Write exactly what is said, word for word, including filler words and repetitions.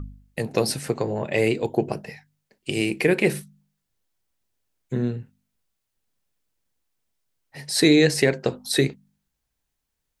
Entonces fue como, hey, ocúpate. Y creo que f- mm, sí, es cierto, sí.